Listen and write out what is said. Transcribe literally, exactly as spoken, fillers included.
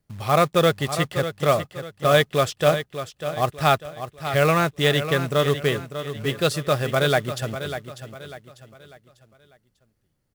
ଭାରତର କିଛି କ୍ଷେତ୍ର ଟୟ କ୍ଲଷ୍ଟର ଅର୍ଥାତ୍ ଖେଳଣା ତିଆରି କେନ୍ଦ୍ର ରୂପେ ବିକଶିତ ହେବାରେ ଲାଗିଛନ୍ତି।